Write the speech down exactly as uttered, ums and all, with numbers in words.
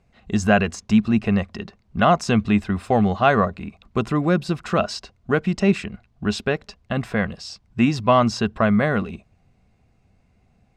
is that it's deeply connected, not simply through formal hierarchy, but through webs of trust, reputation, respect, and fairness. These bonds sit primarily